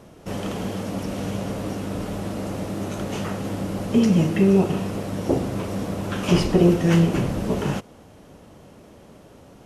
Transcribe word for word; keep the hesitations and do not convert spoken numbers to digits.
E gli abbiamo gli sprintoni.